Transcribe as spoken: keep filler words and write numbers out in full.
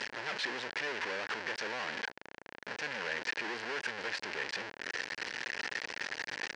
Perhaps it was a cave where I could get a light. At any rate, it was worth investigating.